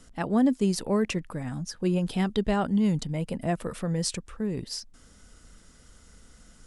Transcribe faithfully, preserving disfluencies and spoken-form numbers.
At one of these orchard grounds, we encamped about noon to make an effort for Mister Preuss.